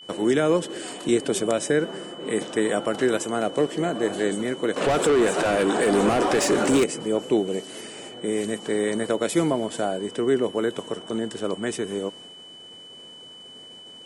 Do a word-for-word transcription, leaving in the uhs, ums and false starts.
jubilados, y esto se va a hacer este, a partir de la semana próxima, desde el miércoles cuatro y hasta el, el martes diez de octubre. En, este, en esta ocasión vamos a distribuir los boletos correspondientes a los meses de octubre.